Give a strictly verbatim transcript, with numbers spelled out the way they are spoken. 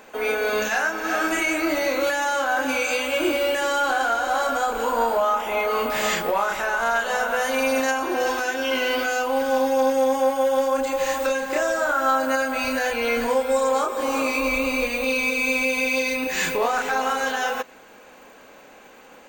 وحال